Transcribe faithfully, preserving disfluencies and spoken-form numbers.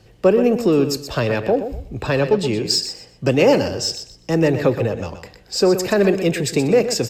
but it includes pineapple, pineapple juice, bananas, and then coconut milk. So it's kind of an interesting mix of